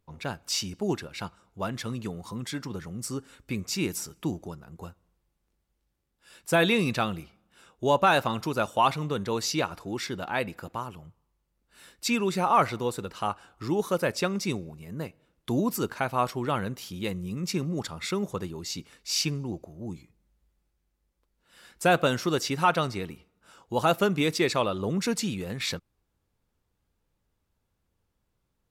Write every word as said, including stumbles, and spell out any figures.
网站起步者上完成永恒之柱的融资，并借此渡过难关。在另一章里，我拜访住在华盛顿州西雅图市的埃里克·巴隆，记录下二十多岁的他如何在将近五年内独自开发出让人体验宁静牧场生活的游戏《星露谷物语》。在本书的其他章节里，我还分别介绍了龙之纪元神